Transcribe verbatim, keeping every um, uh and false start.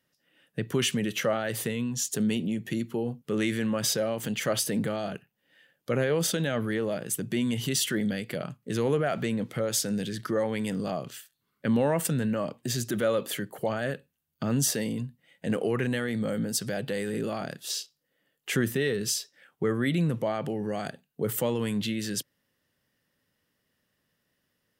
They push me to try things, to meet new people, believe in myself, and trust in God. But I also now realize that being a history maker is all about being a person that is growing in love. And more often than not, this is developed through quiet, unseen, and ordinary moments of our daily lives. Truth is, we're reading the Bible right. We're following Jesus.